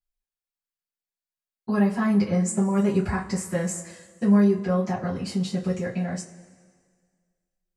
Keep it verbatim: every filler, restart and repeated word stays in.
What I find is the more that you practice this, the more you build that relationship with your inner